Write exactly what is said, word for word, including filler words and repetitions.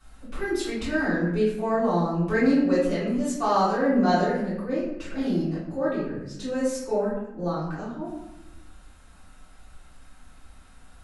The Prince returned before long, bringing with him his father and mother and a great train of courtiers to escort Lanka home.